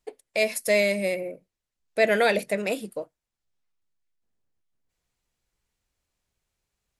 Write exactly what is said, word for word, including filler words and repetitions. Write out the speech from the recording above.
Este, pero no, él está en México.